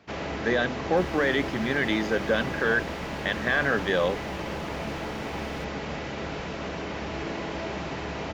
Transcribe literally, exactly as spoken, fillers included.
The unincorporated communities of Dunkirk and Hanerville